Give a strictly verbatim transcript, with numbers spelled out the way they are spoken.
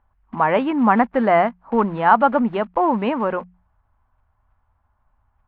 மழையின் மனத்துல உன் ஞாபகம் எப்பவுமே வரும்.